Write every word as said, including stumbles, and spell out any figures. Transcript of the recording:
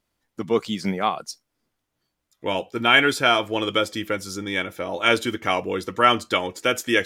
the bookies and the odds. Well, the Niners have one of the best defenses in the N F L, as do the Cowboys. The Browns don't. That's the